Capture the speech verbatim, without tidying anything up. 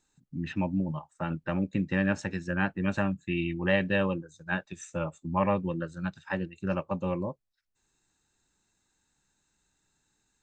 مش مضمونه. فانت ممكن تلاقي نفسك اتزنقت مثلا في ولاده، ولا اتزنقت في في مرض، ولا اتزنقت في حاجه زي كده لا قدر الله.